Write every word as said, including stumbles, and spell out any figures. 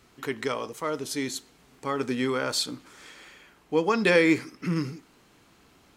could go, the farthest east part of the U S And well, one day